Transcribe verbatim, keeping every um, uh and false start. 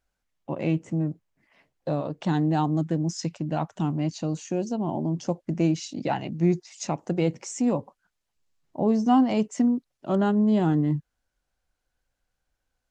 O eğitimi e, kendi anladığımız şekilde aktarmaya çalışıyoruz ama onun çok bir değiş yani büyük çapta bir etkisi yok. O yüzden eğitim önemli yani.